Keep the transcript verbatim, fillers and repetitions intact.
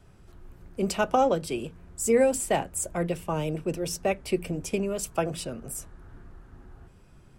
In topology, zero sets are defined with respect to continuous functions.